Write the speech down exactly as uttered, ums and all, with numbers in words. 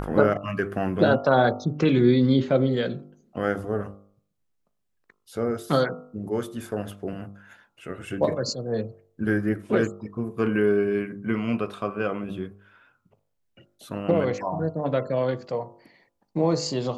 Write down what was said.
Ouais, Là, indépendant. tu as quitté le nid familial. Ouais, voilà. Ça, c'est Ouais, une grosse différence pour moi. Genre, je ouais, ouais, découvre c'est vrai. le, Ouais, découvre, je découvre le, le monde à travers mes yeux, sans ouais, mes ouais, je suis parents. complètement d'accord avec toi. Moi aussi, genre,